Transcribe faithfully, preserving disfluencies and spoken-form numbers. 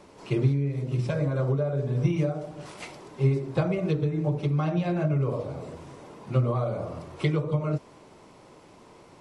que viven, que salen a laburar en el día, eh, también le pedimos que mañana no lo hagan, no lo hagan, que los comerciantes